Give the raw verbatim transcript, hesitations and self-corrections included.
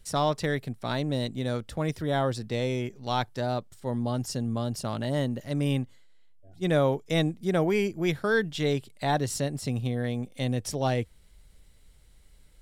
solitary confinement, you know, twenty-three hours a day locked up for months and months on end. I mean, yeah. you know, and, you know, we, we heard Jake at a sentencing hearing, and it's like,